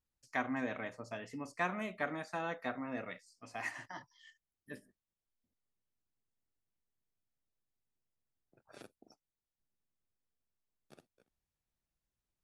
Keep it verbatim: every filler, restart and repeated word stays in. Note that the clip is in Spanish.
carne de res. O sea, decimos carne, carne asada, carne de res. O sea, es-